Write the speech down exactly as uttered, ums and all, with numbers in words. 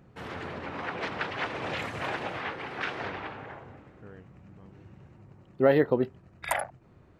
Right here, Kobe.